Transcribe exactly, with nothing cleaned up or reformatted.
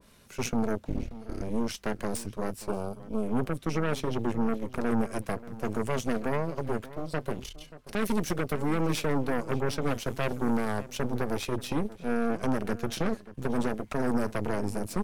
w przyszłym roku już taka sytuacja nie, nie powtórzyła się, żebyśmy mogli kolejny etap tego ważnego obiektu zakończyć. W tej chwili przygotowujemy się do ogłoszenia przetargu na przebudowę sieci energetycznych. To będzie jakby kolejny etap realizacji.